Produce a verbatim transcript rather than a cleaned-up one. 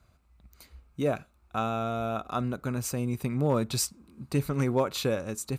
yeah, uh, I'm not going to say anything more. Just definitely watch it. It's definitely